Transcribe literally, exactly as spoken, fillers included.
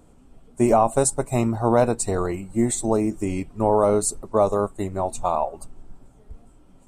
The office became hereditary, usually the Noro's brother female child.